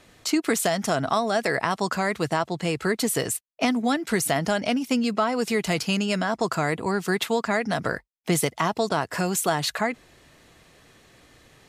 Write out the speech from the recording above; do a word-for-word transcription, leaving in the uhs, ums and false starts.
two percent on all other Apple Card with Apple Pay purchases, and one percent on anything you buy with your titanium Apple Card or virtual card number. Visit apple dot co slash card.